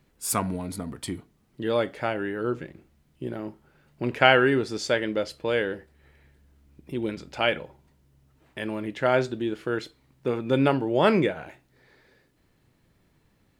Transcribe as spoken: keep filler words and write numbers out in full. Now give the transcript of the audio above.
someone's number two. You're like Kyrie Irving. You know, when Kyrie was the second best player, he wins a title. And when he tries to be the first, the, the number one guy,